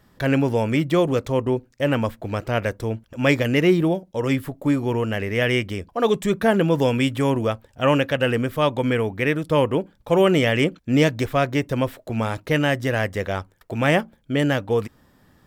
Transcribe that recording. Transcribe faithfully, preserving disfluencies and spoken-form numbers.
kana muthomi njorua tondu ena mabuku matandatu maiganirirwo oro ibuku iguru na riria ringi. Ona gutuika ni muthomi njorua aroneka ndari mibango mirungiru tondu korwo ni ari ni angibangite mabuku make na njira njega kumaya mena ngothi